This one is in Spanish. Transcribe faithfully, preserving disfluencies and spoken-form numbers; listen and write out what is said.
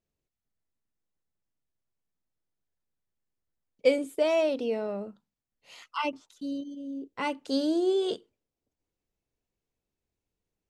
¿En serio? Aquí, aquí